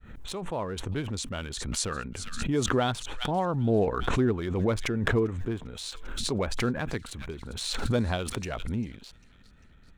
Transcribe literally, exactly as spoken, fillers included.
So far as the businessman is concerned, he has grasped far more clearly the Western code of business, the Western ethics of business, than has the Japanese.